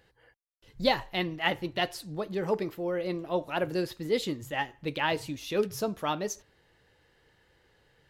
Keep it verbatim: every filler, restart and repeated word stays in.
Yeah, and I think that's what you're hoping for in a lot of those positions, that the guys who showed some promise